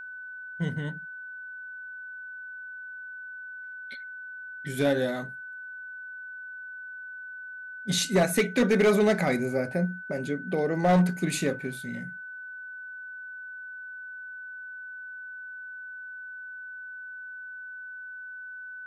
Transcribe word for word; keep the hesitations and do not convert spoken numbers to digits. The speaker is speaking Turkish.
Hı hı. Güzel ya. İş, ya sektör de biraz ona kaydı zaten. Bence doğru mantıklı bir şey yapıyorsun yani.